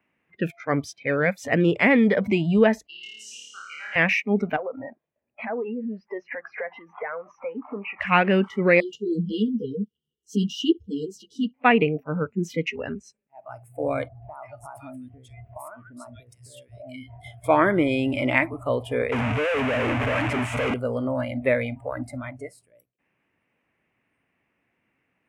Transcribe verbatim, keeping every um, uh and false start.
of Trump's tariffs and the end of the U S national development. Kelly, whose district stretches downstate from Chicago to Rancho Dominguez, said she plans to keep fighting for her constituents. I have like four thousand five hundred farms in my district, and farming and agriculture is very, very important to the state of Illinois and very important to my district.